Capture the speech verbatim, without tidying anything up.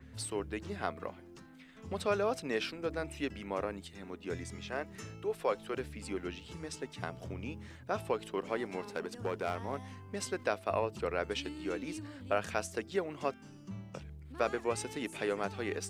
افسردگی همراه. مطالعات نشون دادن توی بیمارانی که همودیالیز میشن دو فاکتور فیزیولوژیکی مثل کمخونی و فاکتورهای مرتبط با درمان مثل دفعات یا روش دیالیز بر خستگی اونها داره و به واسطه پیامدهای